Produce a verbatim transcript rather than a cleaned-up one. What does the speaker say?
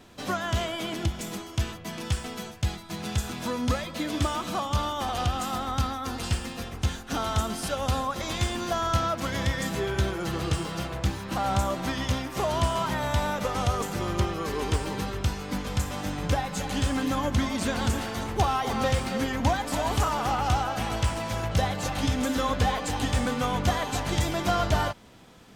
From breaking my heart, I'm so in love with you. I'll be forever blue. That you give me no reason why you make me work so hard. That you give me no, that you give me no, that you give me no, that